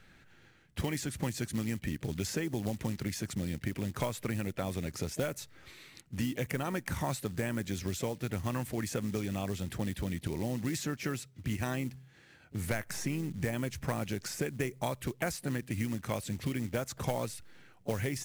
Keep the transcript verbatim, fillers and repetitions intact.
twenty-six point six million people, disabled one point three six million people, and cost three hundred thousand excess deaths. The economic cost of damages resulted in one hundred forty-seven billion dollars in twenty twenty-two alone. Researchers behind vaccine damage projects said they ought to estimate the human costs, including deaths caused or haste